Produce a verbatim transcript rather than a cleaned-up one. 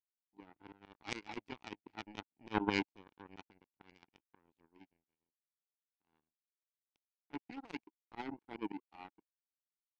Yeah, I don't know. I, I, don't, I have no, no way to, or nothing to point out as far as the reason goes. Um, I feel like I'm kind of the opposite.